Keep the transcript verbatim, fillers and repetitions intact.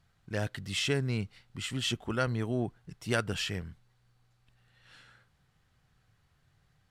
להקדישני, בשביל שכולם יראו את יד השם.